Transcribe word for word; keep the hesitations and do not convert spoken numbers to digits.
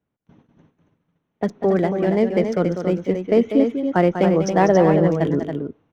Las poblaciones de solo seis especies parecen gozar de buena salud.